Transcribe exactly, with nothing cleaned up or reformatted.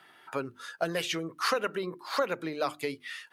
unless you're incredibly, incredibly lucky.